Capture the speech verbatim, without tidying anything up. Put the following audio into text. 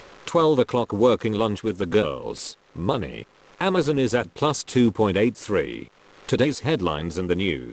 twelve o'clock working lunch with the girls. Money. Amazon is at plus two point eight three. Today's headlines in the news.